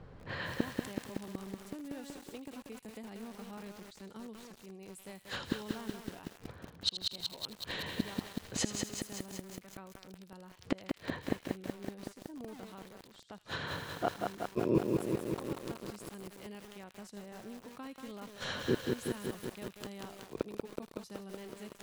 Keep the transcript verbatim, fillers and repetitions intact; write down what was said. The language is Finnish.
lähtee kohomaan, mutta se myös, minkä takia sitä tehdään joogaharjoituksen alussakin, niin se luo lämpöä sun kehoon. Ja se on sellainen, minkä kautta on hyvä lähteä tekemään myös sitä muuta harjoitusta. Tosissaan niitä energiatasoja ja niin kuin kaikilla lisää notkeutta ja niin kuin koko sellainen, se